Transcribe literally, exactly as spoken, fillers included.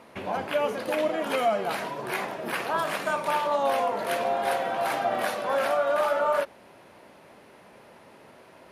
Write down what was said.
Aki on se tuurinlyöjä. Vastapalo!